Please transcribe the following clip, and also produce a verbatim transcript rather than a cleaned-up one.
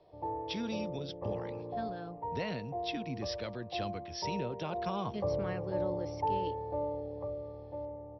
Judy was boring. Hello. Then Judy discovered Chumba Casino dot com. It's my little escape.